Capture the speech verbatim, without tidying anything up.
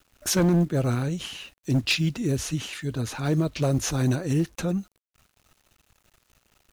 Im Bereich entschied er sich für das Heimatland seiner Eltern.